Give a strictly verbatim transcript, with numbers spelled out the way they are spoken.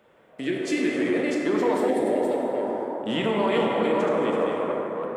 比较近的这个，比如说从左，移动到右，我给你找到一条。